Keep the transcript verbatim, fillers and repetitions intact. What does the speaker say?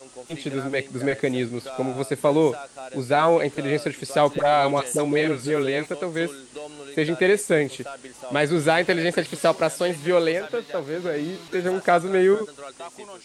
Dos, me dos mecanismos. Como você falou, usar a inteligência artificial para uma ação menos violenta talvez seja interessante. Mas usar a inteligência artificial para ações violentas, talvez aí seja um caso meio